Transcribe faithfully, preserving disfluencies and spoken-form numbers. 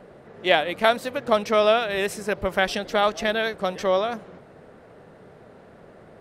Yeah, it comes with a controller. This is a professional twelve channel controller.